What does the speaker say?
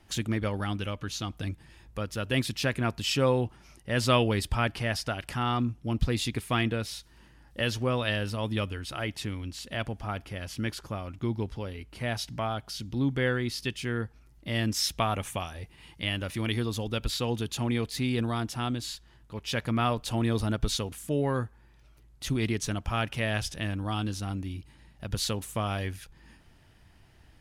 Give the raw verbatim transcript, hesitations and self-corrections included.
So maybe I'll round it up or something. But uh, thanks for checking out the show. As always, podcast dot com, one place you can find us, as well as all the others, iTunes, Apple Podcasts, Mixcloud, Google Play, CastBox, Blueberry, Stitcher, and Spotify. And uh, if you want to hear those old episodes of Tonio T and Ron Thomas, go check them out. Tonio's on episode four, Two Idiots and a Podcast, and Ron is on the episode five,